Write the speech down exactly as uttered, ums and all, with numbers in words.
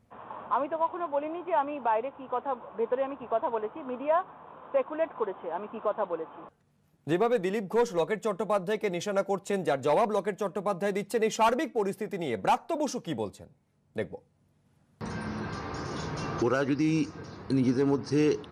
আমি তো কখনো বলিনি যে আমি বাইরে কি কথা, ভেতরে আমি কি কথা বলেছি। মিডিয়া স্পেকুলেট করেছে আমি কি কথা বলেছি। যেভাবে দিলীপ ঘোষ লকেট চট্টোপাধ্যায়কে নিশানা করছেন, যার জবাব লকেট চট্টোপাধ্যায় দিচ্ছেন, এই সার্বিক পরিস্থিতি নিয়ে ব্রাত্য বসু কি বলছেন দেখব। ওরা যদি নিজেদের মধ্যে